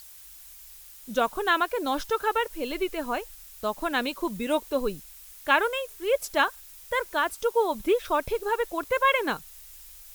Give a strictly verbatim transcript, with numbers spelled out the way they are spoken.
যখন আমাকে নষ্ট খাবার ফেলে দিতে হয় তখন আমি খুব বিরক্ত হই, কারণ এই ফ্রিজটা তার কাজটুকু অবধি সঠিকভাবে করতে পারে না।